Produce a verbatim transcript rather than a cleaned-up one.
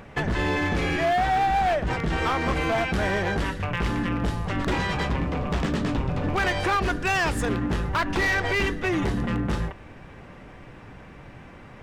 Yeah, I'm a fat man. When it comes to dancing, I can't be beat.